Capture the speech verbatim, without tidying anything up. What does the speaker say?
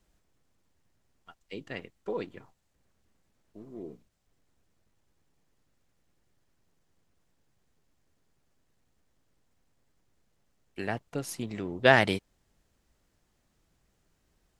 Aceite de pollo. Uh. Platos y lugares.